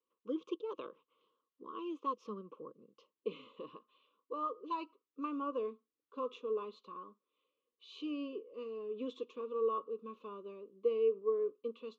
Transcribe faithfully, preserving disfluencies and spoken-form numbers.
live together. Why is that so important? Well, like my mother, cultural lifestyle. She uh, used to travel a lot with my father. They were interested